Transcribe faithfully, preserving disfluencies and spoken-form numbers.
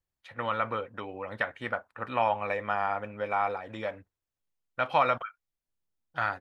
ชนวนระเบิดดูหลังจากที่แบบทดลองอะไรมาเป็นเวลาหลายเดือนแล้วพอระเบิดอ่า